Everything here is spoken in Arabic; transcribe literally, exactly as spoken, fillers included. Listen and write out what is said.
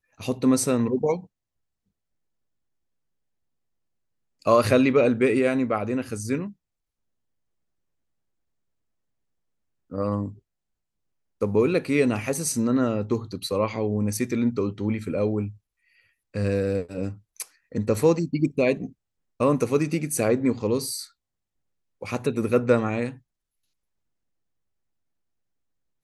احط مثلا ربعه. اه، اخلي بقى الباقي يعني بعدين اخزنه. اه. طب بقول لك ايه، انا حاسس ان انا تهت بصراحة ونسيت اللي انت قلته لي في الاول. آه، انت فاضي تيجي تساعدني؟ اه، انت فاضي تيجي تساعدني وخلاص، وحتى تتغدى معايا.